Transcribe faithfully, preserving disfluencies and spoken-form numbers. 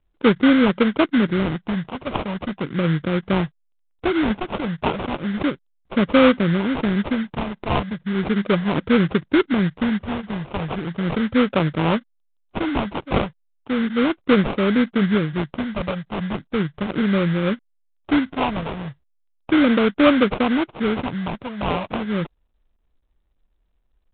Đầu tiên là cung cấp một lẻ tăng các con số cho cộng đồng Taika. Các nhà phát triển tạo ra ứng dụng, trò chơi và nhãn dán trên Taika được người dùng của họ thường trực tiếp bằng fan theo và sở hữu vào doanh thu quảng cáo. Trong bài viết này, Greenblatt tìm số đi tìm hiểu về tin và đồng tiền điện tử qua email nhé. Taika là gì? Khi lần đầu tiên được ra mắt dưới dạng mã thông báo Error